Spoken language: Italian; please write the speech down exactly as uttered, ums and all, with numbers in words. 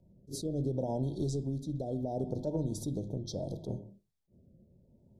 Selezione dei brani eseguiti dai vari protagonisti del concerto.